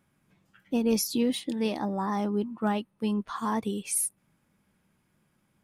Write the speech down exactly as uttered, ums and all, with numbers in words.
It is usually allied with right-wing parties.